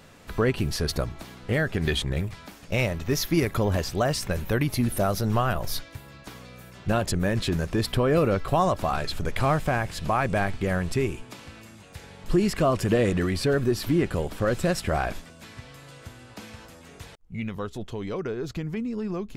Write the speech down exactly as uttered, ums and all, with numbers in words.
braking system, air conditioning, and this vehicle has less than thirty-two thousand miles. Not to mention that this Toyota qualifies for the Carfax buyback guarantee. Please call today to reserve this vehicle for a test drive. Universal Toyota is conveniently located